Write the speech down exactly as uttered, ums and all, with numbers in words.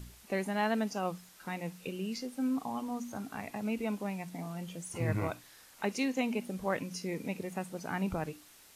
there's an element of kind of elitism almost, and I, I maybe I'm going against my own interests here, mm-hmm. but I do think it's important to make it accessible to anybody.